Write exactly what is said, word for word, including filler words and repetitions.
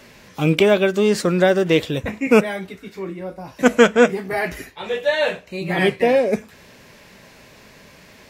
अंकित अगर तू ये सुन रहा है तो देख ले। अंकित की छोड़िए बता। ये बैठ अमित ठीक है अमित